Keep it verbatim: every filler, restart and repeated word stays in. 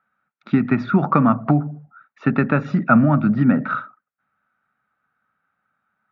qui était sourd comme un pot, s'était assis à moins de dix mètres.